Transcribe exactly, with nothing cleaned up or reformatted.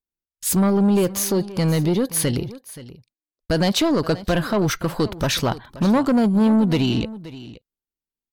С малым лет сотня наберется ли? Поначалу, как пороховушка в ход пошла, много над ней мудрили.